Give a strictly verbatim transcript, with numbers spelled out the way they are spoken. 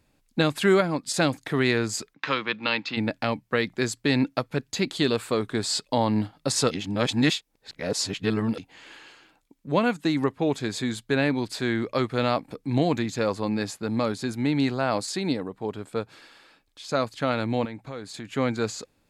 Now, throughout South Korea's COVID nineteen outbreak, there's been a particular focus on a certain One of the reporters who's been able to open up more details on this than most is Mimi Lau, senior reporter for South China Morning Post, who joins us